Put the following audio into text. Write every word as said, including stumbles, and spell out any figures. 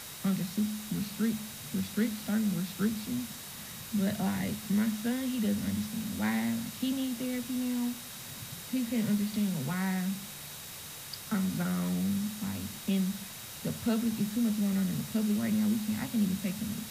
Okay, so restrict, restriction, restriction. But, like, my son, he doesn't understand why. Like, he needs therapy now. He can't understand why I'm gone. Like, in the public, it's too much going on in the public right now. We can't, I can't even take him to